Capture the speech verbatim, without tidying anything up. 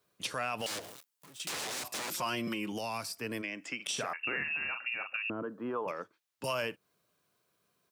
travel. She often find me lost in an antique shop. Not a dealer, but